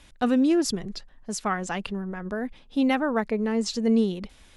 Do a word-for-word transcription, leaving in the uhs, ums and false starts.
Of amusement, as far as I can remember, he never recognized the need.